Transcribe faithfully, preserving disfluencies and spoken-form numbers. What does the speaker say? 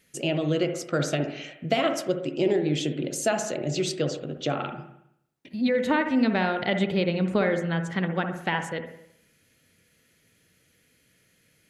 analytics person. That's what the interview should be assessing, is your skills for the job. You're talking about educating employers, and that's kind of one facet